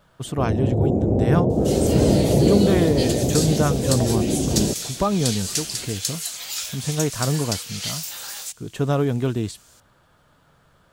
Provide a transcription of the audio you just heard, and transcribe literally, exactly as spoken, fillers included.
것으로 알려지고 있는데요. 김종대 정의당 전 의원, 그 국방위원이었죠, 국회에서. 좀 생각이 다른 것 같습니다. 그 전화로 연결돼 있습니다.